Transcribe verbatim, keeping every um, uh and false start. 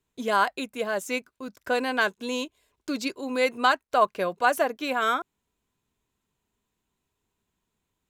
ह्या इतिहासीक उत्खननांतली तुजी उमेद मात तोखेवपासारकी, हां.